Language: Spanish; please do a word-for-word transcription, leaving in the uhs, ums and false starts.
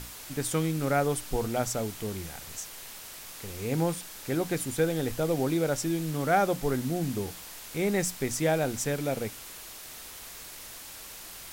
son ignorados por las autoridades. Creemos que lo que sucede en el estado Bolívar ha sido ignorado por el mundo, en especial al ser la región